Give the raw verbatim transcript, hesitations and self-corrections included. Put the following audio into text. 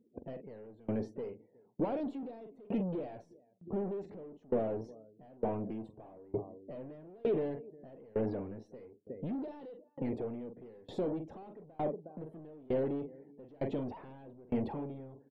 at Arizona State. Why don't you guys take a guess who his coach was at Long Beach Poly and then later at Arizona State? You got it, Antonio Pierce. So we talk about the familiarity that Jack Jones has with Antonio.